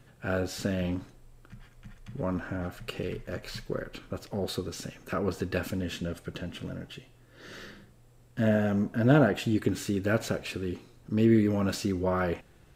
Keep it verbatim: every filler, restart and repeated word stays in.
as saying one half k x squared. That's also the same. That was the definition of potential energy. Um, and that actually, you can see that's actually, maybe you want to see why